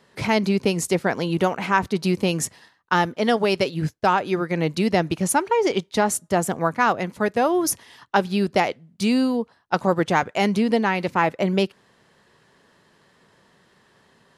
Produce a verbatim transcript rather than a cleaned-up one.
can do things differently. You don't have to do things um, in a way that you thought you were going to do them, because sometimes it just doesn't work out. And for those of you that do a corporate job and do the nine to five and make